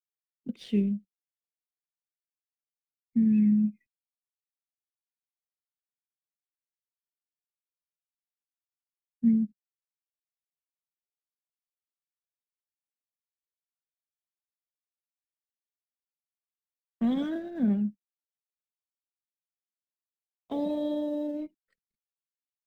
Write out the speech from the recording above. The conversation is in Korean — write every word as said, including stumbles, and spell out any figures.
그치. 음. 음. 아. 어.